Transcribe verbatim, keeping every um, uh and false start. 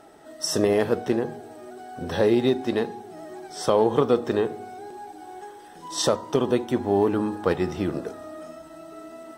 സ്നേഹത്തിന്, ധൈര്യത്തിന്, സൗഹൃദത്തിന്, ശത്രുതയ്ക്ക് പോലും പരിധിയുണ്ട്.